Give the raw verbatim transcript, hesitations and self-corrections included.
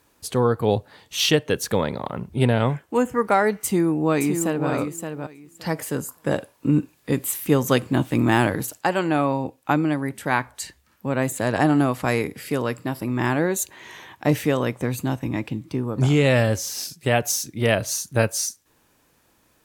historical shit that's going on, you know? With regard to what to you said about you said about Texas, that it feels like nothing matters. I don't know. I'm going to retract what I said. I don't know if I feel like nothing matters. I feel like there's nothing I can do about yes, it. Yes, that's, yes, that's,